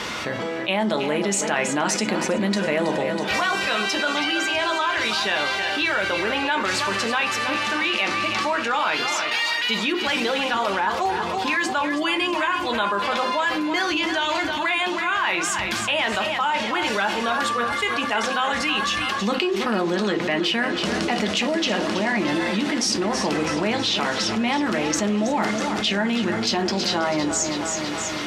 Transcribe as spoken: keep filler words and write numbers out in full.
And the latest diagnostic equipment available. Welcome to the Louisiana Lottery Show. Here are the winning numbers for tonight's Pick three and Pick four drawings. Did you play Million Dollar Raffle? Here's the winning raffle number for the one million dollars grand prize. And the five winning raffle numbers worth fifty thousand dollars each. Looking for a little adventure? At the Georgia Aquarium, you can snorkel with whale sharks, manta rays, and more. Journey with gentle giants.